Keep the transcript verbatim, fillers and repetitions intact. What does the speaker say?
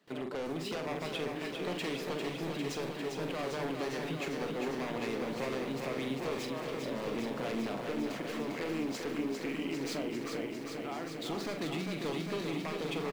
Pentru că Rusia va face tot ce îi face putință pentru a avea un beneficiu de pe urma unei eventuale instabilități din Ucraina. Sunt strategii diferite din partea celor